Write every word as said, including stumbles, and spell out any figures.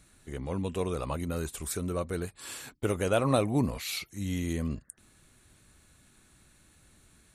quemó el motor de la máquina de extrusión de papeles, pero quedaron algunos y